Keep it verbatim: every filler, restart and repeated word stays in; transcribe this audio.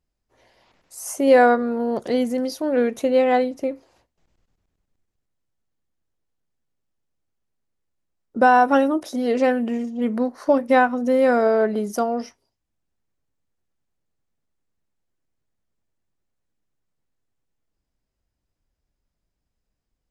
C'est euh, les émissions de télé-réalité. Bah, par exemple, il- j'aime, j'ai beaucoup regardé euh, Les Anges.